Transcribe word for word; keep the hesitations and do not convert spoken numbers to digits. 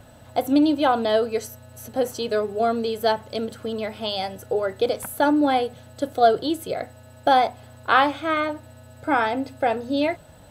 As many of y'all know, you're supposed to either warm these up in between your hands or get it some way to flow easier. But I have primed from here